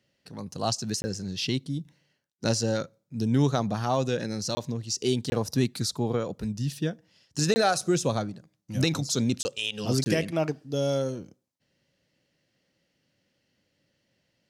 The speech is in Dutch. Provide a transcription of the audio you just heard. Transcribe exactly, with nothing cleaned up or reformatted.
want de laatste wedstrijden zijn shaky, dat ze de nul gaan behouden en dan zelf nog eens één keer of twee keer scoren op een diefje. Dus ik denk dat Spurs wel gaat winnen. Ja, ik denk ook zo niet zo één nul of twee. Als ik kijk naar de,